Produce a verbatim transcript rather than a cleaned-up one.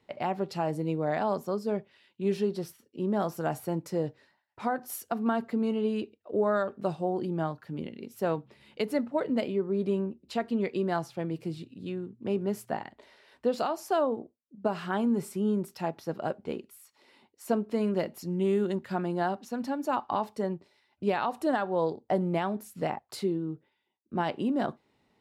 advertise anywhere else. Those are usually just emails that I send to parts of my community or the whole email community. So it's important that you're reading, checking your email stream because you, you may miss that. There's also behind the scenes types of updates, something that's new and coming up. Sometimes I'll often, yeah, often I will announce that to my email.